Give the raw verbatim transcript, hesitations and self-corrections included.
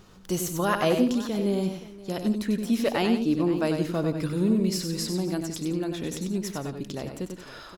Das war eigentlich eine ja, intuitive Eingebung, weil die Farbe Grün mich sowieso mein ganzes Leben lang schon als Lieblingsfarbe begleitet.